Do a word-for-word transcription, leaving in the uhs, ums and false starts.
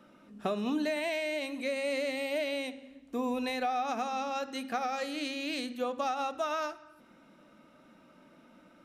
हम लेंगे तूने राह दिखाई जो बाबा,